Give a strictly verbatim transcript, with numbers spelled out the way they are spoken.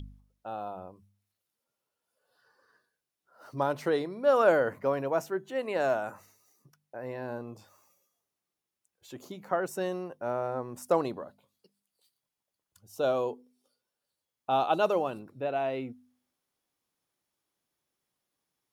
Um, Montre Miller going to West Virginia. And Shaquille Carson, um, Stony Brook. So uh, another one that I